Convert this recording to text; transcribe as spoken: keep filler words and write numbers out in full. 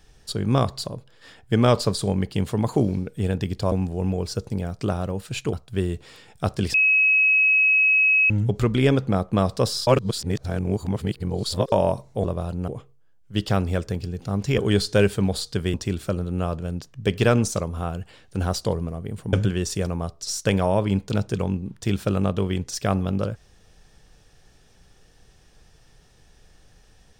Så vi möts av. Vi möts av så mycket information i den digitala om vår målsättning är att lära och förstå att vi att det liksom mm. och problemet med att mötas här nog kommer för mycket med oss var alla världen. Vi kan helt enkelt inte hantera och just därför måste vi i tillfällen där nödvändigt begränsa de här, den här stormen av information. Exempelvis genom att stänga av internet i de tillfällena då vi inte ska använda det.